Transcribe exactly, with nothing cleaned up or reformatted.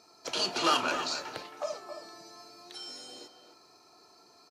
Plumbers.